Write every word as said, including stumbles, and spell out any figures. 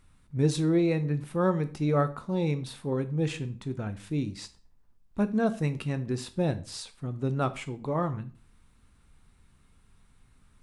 Misery and infirmity are claims for admission to thy feast, but nothing can dispense from the nuptial garment.